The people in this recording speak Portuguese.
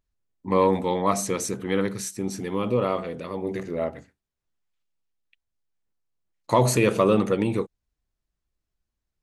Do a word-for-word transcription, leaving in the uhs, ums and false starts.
Bom, bom. Nossa, essa é a primeira vez que eu assisti no cinema, eu adorava, eu dava muita risada. Qual que você ia falando pra mim? Que eu...